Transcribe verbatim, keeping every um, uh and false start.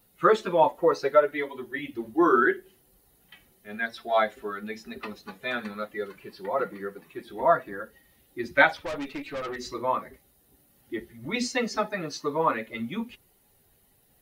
First of all, of course, I got to be able to read the word. And that's why for at least Nicholas and Nathaniel, not the other kids who ought to be here, but the kids who are here, is that's why we teach you how to read Slavonic. If we sing something in Slavonic and you